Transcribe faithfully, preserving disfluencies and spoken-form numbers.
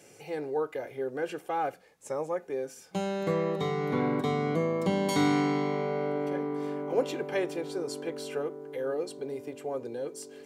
hand workout here. Measure five sounds like this. Okay. I want you to pay attention to those pick stroke arrows beneath each one of the notes.